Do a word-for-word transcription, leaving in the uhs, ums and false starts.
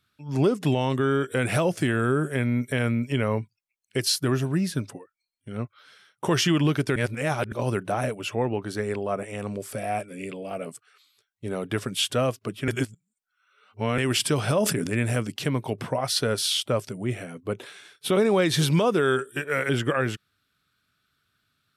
lived longer and healthier, and and you know, it's there was a reason for it. You know, of course, you would look at their yeah, oh, their diet was horrible because they ate a lot of animal fat and they ate a lot of, you know, different stuff. But you know, well, they were still healthier. They didn't have the chemical process stuff that we have. But so, anyways, his mother, uh, his, his